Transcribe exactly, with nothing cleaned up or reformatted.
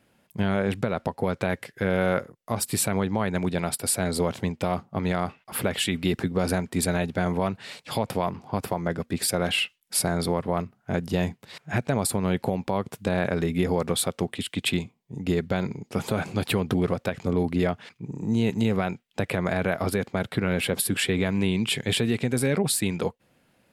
és belepakolták, azt hiszem, hogy majdnem ugyanazt a szenzort, mint a, ami a, a flagship gépükben, az em tizenegyben van. hatvan, hatvan megapixeles szenzor van egy ilyen. Hát nem azt mondom, hogy kompakt, de eléggé hordozható kis kicsi gépben. Nagyon durva technológia. Nyilván nekem erre azért már különösebb szükségem nincs, és egyébként ez egy rossz indok.